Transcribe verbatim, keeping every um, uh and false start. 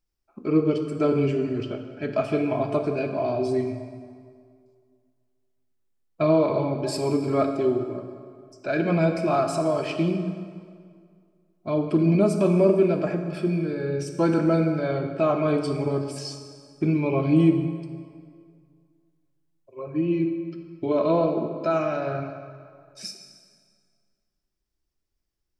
روبرت داوني جونيور ده هيبقى فيلم اعتقد هيبقى عظيم. اه اه بيصوروا دلوقتي وتقريبا هيطلع سبعة وعشرين. او بالمناسبة المارفل انا بحب فيلم سبايدر مان بتاع مايلز موراليس. فيلم رهيب. رهيب واه وبتاع